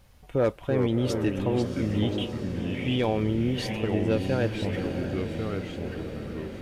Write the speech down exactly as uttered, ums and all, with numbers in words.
Peu après ministre des Travaux publics, puis en ministre des Affaires étrangères.